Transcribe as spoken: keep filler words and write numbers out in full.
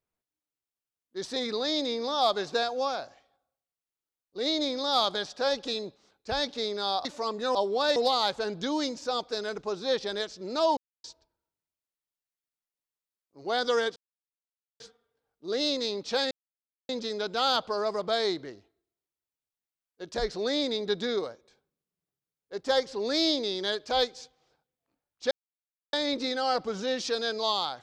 You see, leaning love is that way. Leaning love is taking, taking uh, from your way of life and doing something in a position it's noticed. Whether it's leaning, changing the diaper of a baby. It takes leaning to do it. It takes leaning, it takes changing our position in life.